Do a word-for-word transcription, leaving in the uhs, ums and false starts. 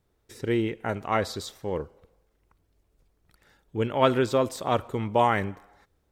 three and ISIS four. When all results are combined,